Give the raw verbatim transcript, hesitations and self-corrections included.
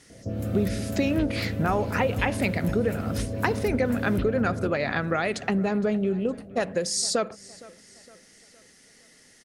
We think, no, I, I think I'm good enough. I think I'm, I'm good enough the way I am, right? And then when you look at the sub